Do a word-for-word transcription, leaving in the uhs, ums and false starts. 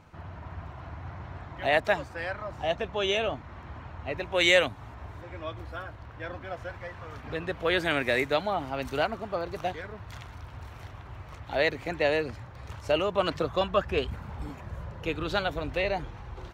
Allá está. Los cerros. Allá está el pollero. Ahí está el pollero. Dice que no va a cruzar. Ya rompió la cerca ahí. Para... Vende pollos en el mercadito. Vamos a aventurarnos, compa, a ver qué tal. Hierro. A ver, gente, a ver. Saludos para nuestros compas que, que cruzan la frontera.